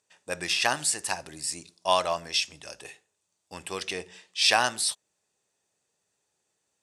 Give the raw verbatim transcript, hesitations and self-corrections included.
و به شمس تبریزی آرامش میداده، اونطور که شمس